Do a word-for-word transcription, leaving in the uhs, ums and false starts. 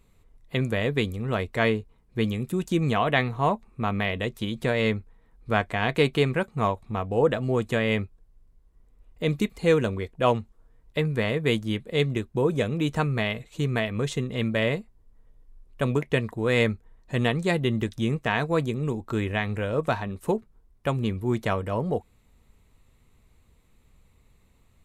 Em vẽ về những loài cây, về những chú chim nhỏ đang hót mà mẹ đã chỉ cho em, và cả cây kem rất ngọt mà bố đã mua cho em. Em tiếp theo là Nguyệt Đông. Em vẽ về dịp em được bố dẫn đi thăm mẹ khi mẹ mới sinh em bé. Trong bức tranh của em, hình ảnh gia đình được diễn tả qua những nụ cười rạng rỡ và hạnh phúc trong niềm vui chào đón một